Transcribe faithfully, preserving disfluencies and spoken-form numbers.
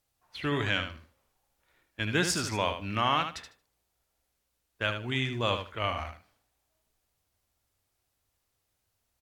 through him. And this is love, not that we love God,